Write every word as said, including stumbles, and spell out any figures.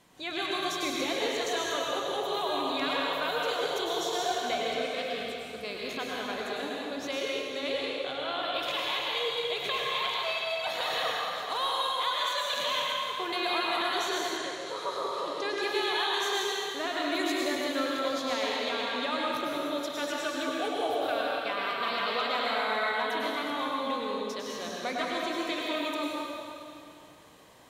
Je wilt dat de studenten zichzelf gaan opofferen om jouw foutje op te lossen? Nee, dat doe ik echt niet. Oké, okay, wie gaat naar buiten? José? Nee? Uh, ik ga echt niet. Ik ga echt niet. Oh, Allison, die gaat. Oh nee, arme Allison. Dankjewel, Allison. We hebben meer studenten nodig als jij. Ja, jammer genoeg, want ze gaat zichzelf nu opofferen. Ja, nou ja, whatever. Laten we dit maar gewoon doen, zegt ze. Maar ik dacht dat ik die telefoon niet op.